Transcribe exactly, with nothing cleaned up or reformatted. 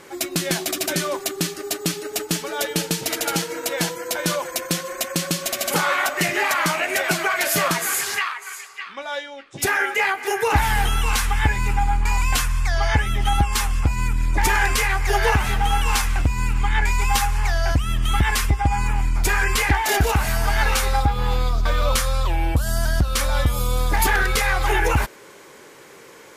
Turn down for what? Turn down for what? Turn down for what? Turn down for what?